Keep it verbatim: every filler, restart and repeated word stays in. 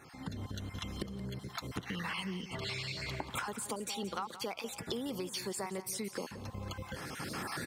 Mann, Konstantin braucht ja echt ewig für seine Züge.